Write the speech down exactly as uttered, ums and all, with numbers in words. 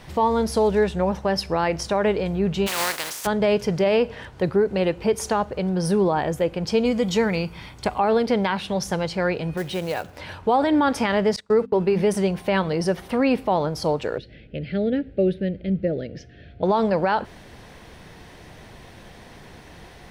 Fallen Soldiers Northwest Ride started in Eugene, Oregon Sunday. Today, the group made a pit stop in Missoula as they continue the journey to Arlington National Cemetery in Virginia. While in Montana, this group will be visiting families of three fallen soldiers in Helena, Bozeman, and Billings. Along the route,